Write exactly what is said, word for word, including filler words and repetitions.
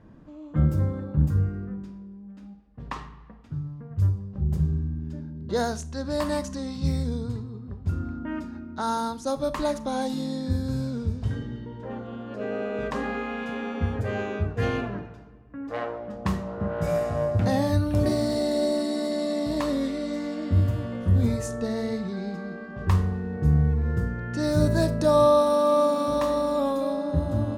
Just to be next to you, I'm so perplexed by you. And if we stay till the dawn,